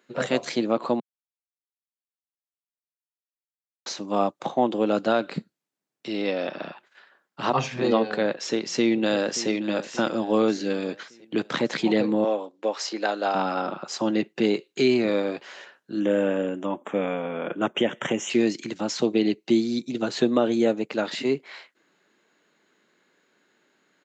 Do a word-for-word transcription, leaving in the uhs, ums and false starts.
Le D'accord. prêtre, il va commencer, va prendre la dague et euh, Ah, rap- je vais, donc euh, euh, c'est c'est une euh, c'est une fin heureuse. euh, le prêtre, il est ok, mort. Bors, il a la son épée et euh, le donc euh, la pierre précieuse. Il va sauver les pays. Il va se marier avec l'archer.